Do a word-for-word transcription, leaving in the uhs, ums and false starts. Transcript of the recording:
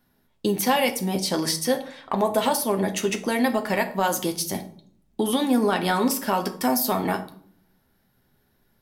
İntihar etmeye çalıştı ama daha sonra çocuklarına bakarak vazgeçti. Uzun yıllar yalnız kaldıktan sonra